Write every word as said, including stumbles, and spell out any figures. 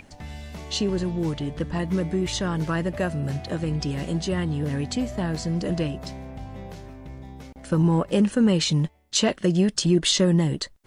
She was awarded the Padma Bhushan by the Government of India in January two thousand eight. For more information, check the YouTube show note.